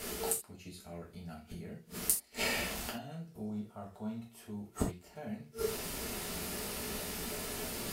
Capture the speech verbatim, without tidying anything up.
which is our inner ear, and we are going to return